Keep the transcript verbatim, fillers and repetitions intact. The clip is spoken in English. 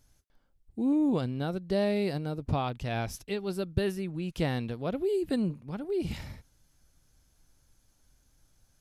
Woo, another day, another podcast. It was a busy weekend. What do we even, what do we...